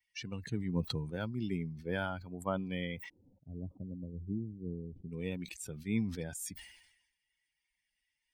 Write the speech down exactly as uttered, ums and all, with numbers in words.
שמרכיבים אותו, והמילים, וכמובן הלחן המרהיב, ושינויי המקצבים, והסיפור.